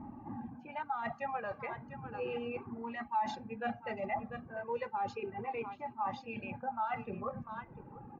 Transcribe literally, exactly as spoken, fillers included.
ചില മാറ്റങ്ങളൊക്കെ ഈ മൂലഭാഷ വിവർത്തകന് മൂലഭാഷയിൽ നിന്ന് ലക്ഷ്യഭാഷയിലേക്ക് മാറ്റുമ്പോൾ മാറ്റുമ്പോൾ